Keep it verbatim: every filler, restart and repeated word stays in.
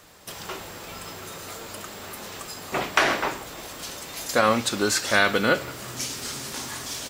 down to this cabinet.